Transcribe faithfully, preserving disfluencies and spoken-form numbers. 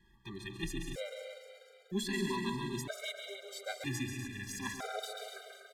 tämmöisen esitys. Usein huomataan niistä esityksestä.